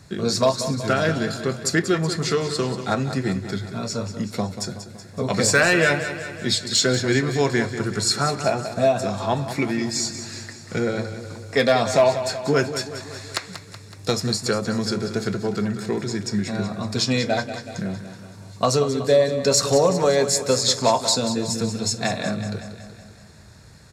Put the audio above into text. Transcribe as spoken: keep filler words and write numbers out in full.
Also es wächst Teil. Ich glaube, Zwiebeln muss man schon so Ende Winter also. einpflanzen. Okay. Aber Säen, ist, stelle ich mir immer vor, wie jemand über das Feld läuft, ja. so hampfenweise, äh, genau. satt, gut. Das müsste ja, dann muss ja für den Boden nicht mehr gefroren sein, zum Beispiel. Ja, und der Schnee weg. Ja. Also denn das Korn, das jetzt, das ist gewachsen und jetzt tun wir das ernten.